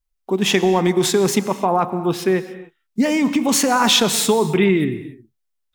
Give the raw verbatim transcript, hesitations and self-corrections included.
Quando chega um amigo seu assim para falar com você, e aí, o que você acha sobre